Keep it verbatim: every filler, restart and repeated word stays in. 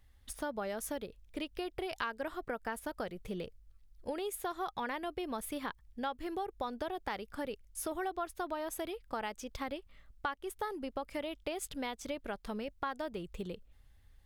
ବର୍ଷ ବୟସରେ କ୍ରିକେଟରେ ଆଗ୍ରହ ପ୍ରକାଶ କରିଥିଲେ । ଉଣେଇଶଶହ ଅଣାନବେ ମସିହା ନଭେମ୍ବର ପନ୍ଦର ତାରିଖରେ ଷୋହଳ ବର୍ଷ ବୟସରେ କରାଚିଠାରେ ପାକିସ୍ତାନ ବିପକ୍ଷରେ ଟେଷ୍ଟ ମ୍ୟାଚ୍‌ରେ ପ୍ରଥମେ ପାଦ ଦେଇଥିଲେ ।